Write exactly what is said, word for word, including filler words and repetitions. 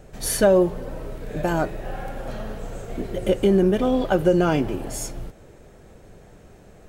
So about in the middle of the nineties,